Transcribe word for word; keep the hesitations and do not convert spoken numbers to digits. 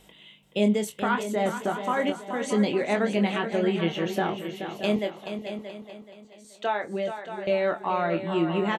In this process, in this the process, hardest the person that you're ever going to have to lead is yourself. In the, in the, in the, start with where are you? You have